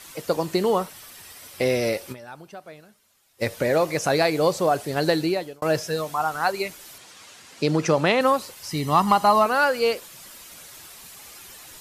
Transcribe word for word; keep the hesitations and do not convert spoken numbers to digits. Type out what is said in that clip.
esto continúa. Eh, me da mucha pena. Espero que salga airoso al final del día. Yo no le deseo mal a nadie. Y mucho menos, si no has matado a nadie,